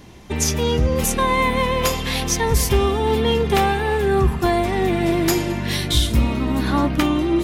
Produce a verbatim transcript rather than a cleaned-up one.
清脆像宿命的轮回，说好不